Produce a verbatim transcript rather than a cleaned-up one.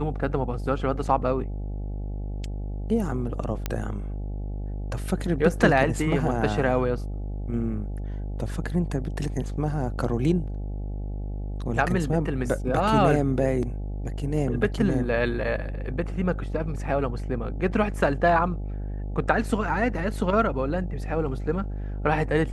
بجد ما بهزرش، الواد ده صعب قوي. ايه يا عم القرف ده يا عم؟ طب فاكر يا البت اسطى اللي كان العيال دي منتشره اسمها قوي يا اسطى. مم. طب فاكر انت البت اللي كان اسمها كارولين، يا ولا عم كان اسمها البت ب... المس اه باكينام باين باكينام البت باكينام ال... ال... البت دي ما كنتش عارف مسيحيه ولا مسلمه، جيت رحت سالتها يا عم، كنت عيل صغير عادي، عيل صغيره، بقول لها انت مسيحيه ولا مسلمه؟ راحت قالت